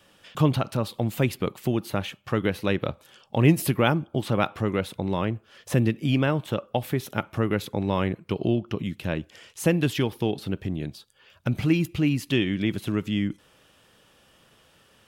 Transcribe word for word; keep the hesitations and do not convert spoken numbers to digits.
Contact us on Facebook forward slash Progress Labour. On Instagram, also at Progress Online. Send an email to office at progressonline dot org dot U K. Send us your thoughts and opinions. And please, please do leave us a review.